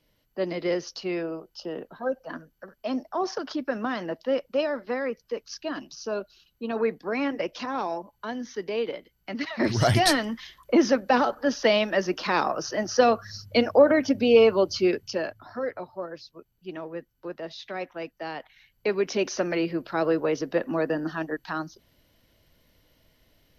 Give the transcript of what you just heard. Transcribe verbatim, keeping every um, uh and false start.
than it is to to hurt them. And also keep in mind that they, they are very thick-skinned. So, you know, we brand a cow unsedated, and their right. skin is about the same as a cow's. And so in order to be able to to hurt a horse, you know, with, with a strike like that, it would take somebody who probably weighs a bit more than one hundred pounds